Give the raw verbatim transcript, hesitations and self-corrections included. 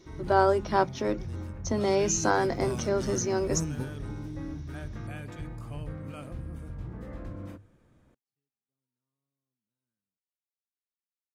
Bali captured Tenei's son and killed his youngest.